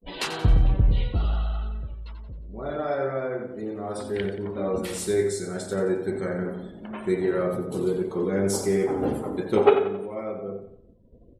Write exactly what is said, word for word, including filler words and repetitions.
When I arrived in Austria in two thousand six and I started to kind of figure out the political landscape, it took a while, but